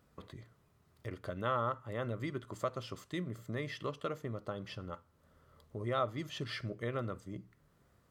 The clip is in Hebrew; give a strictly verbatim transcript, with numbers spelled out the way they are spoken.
אותי. אלקנה היה נביא בתקופת השופטים לפני שלושת אלפים מאתיים שנה. הוא היה אביו של שמואל הנביא,